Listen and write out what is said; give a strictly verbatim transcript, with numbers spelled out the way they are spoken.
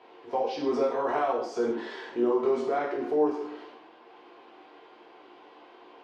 thought she was at her house, and, you know, it goes back and forth.